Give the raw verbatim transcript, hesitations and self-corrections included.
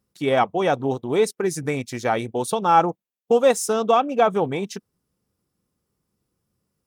que é apoiador do ex-presidente Jair Bolsonaro, conversando amigavelmente